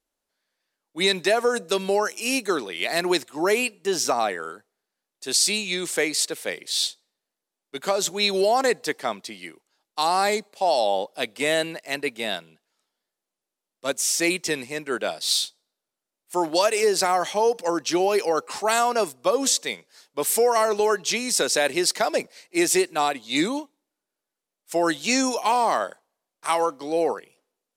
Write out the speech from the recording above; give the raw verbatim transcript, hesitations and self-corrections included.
We endeavored the more eagerly and with great desire to see you face to face, because we wanted to come to you, I, Paul, again and again. But Satan hindered us. For what is our hope or joy or crown of boasting before our Lord Jesus at his coming? Is it not you? For you are our glory